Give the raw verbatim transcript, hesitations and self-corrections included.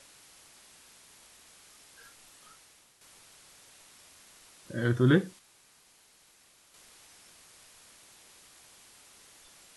آه، بتقول ايه؟